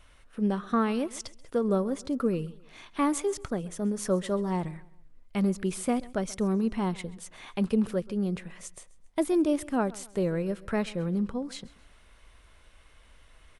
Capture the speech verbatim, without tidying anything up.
from the highest to the lowest degree, has his place on the social ladder, and is beset by stormy passions and conflicting interests, as in Descartes' theory of pressure and impulsion.